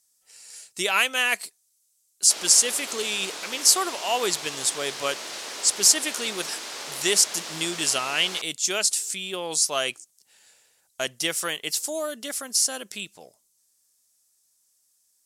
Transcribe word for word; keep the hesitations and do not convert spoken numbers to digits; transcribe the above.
The iMac specifically, I mean, it's sort of always been this way, but specifically with this d- new design, it just feels like a different, it's for a different set of people.